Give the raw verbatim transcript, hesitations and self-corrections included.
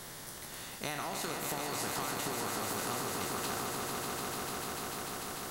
And also it follows the contour of, of the paper towel.